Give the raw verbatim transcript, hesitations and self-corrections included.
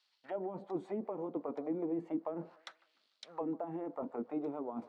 जब वस्तु C पर हो तो प्रतिबिंब भी C पर बनता है, प्रकृति जो है वास्तव